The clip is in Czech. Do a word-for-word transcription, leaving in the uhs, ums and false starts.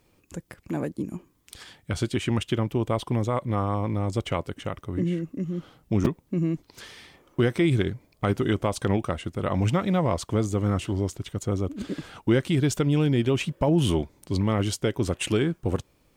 tak nevadí, no. Já se těším, až ti dám tu otázku na, za, na, na začátek, Šárko, víš? Mm-hmm. Můžu? Mm-hmm. U jaké hry, a je to i otázka na Lukáše teda, a možná i na vás, quest zavináč losas tečka cé zet, u jaké hry jste měli nejdelší pauzu? To znamená, že jste jako začali, povrt,